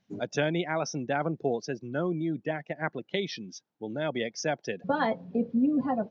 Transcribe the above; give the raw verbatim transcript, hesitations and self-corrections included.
Attorney Alison Davenport says no new DACA applications will now be accepted. But if you had a